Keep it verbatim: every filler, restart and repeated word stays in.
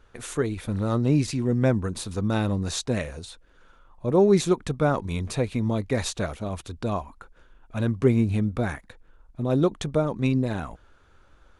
Free from an uneasy remembrance of the man on the stairs, I'd always looked about me in taking my guest out after dark, and in bringing him back, and I looked about me now.